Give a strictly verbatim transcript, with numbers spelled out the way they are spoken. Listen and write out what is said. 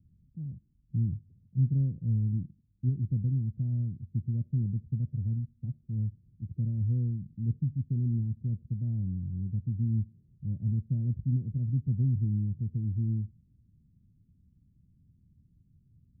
No. Hmm. Andro, je u tebe nějaká situace nebo třeba trvalý stav, u kterého necítíš jenom nějaké třeba negativní emoce, ale přímo opravdu pobouření, jako touhu